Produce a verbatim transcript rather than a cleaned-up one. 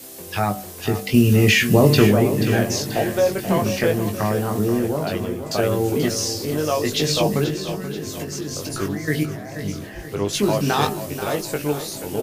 top fifteen-ish welterweight, and that's McKinley's probably not really a welterweight. So it's it's just so, but it's, it's, it's the career he had. He was not.